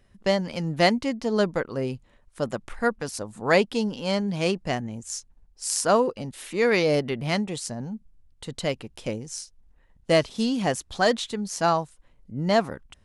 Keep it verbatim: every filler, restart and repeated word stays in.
been invented deliberately for the purpose of raking in halfpennies. So infuriated Henderson, to take a case, that he has pledged himself never